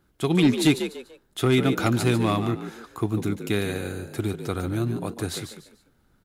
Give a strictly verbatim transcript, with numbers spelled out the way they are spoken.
조금 일찍 저희 이런 감사의 마음을 그분들께 드렸더라면 어땠을까?